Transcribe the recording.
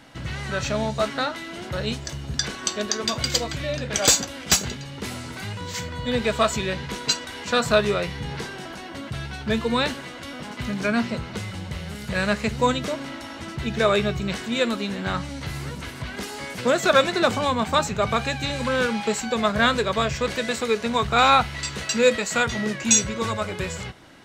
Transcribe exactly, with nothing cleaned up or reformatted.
Lo llevamos para acá, ahí. Entre lo más justo posible y le pegamos. Miren qué fácil es. Ya salió ahí. ¿Ven cómo es? El engranaje. El engranaje es cónico y claro, ahí no tiene estría, no tiene nada. Con esa herramienta es la forma más fácil. Capaz que tienen que poner un pesito más grande. Capaz yo este peso que tengo acá debe pesar como un kilo y pico, capaz que pesa.